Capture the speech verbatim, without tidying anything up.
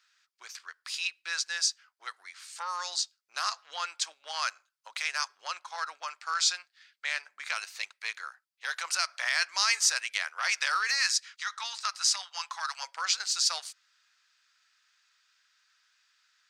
with repeat business, with referrals, not one-to-one, okay? Not one car to one person. Man, we got to think bigger. Here comes that bad mindset again, right? There it is. Your goal is not to sell one car to one person, it's to sell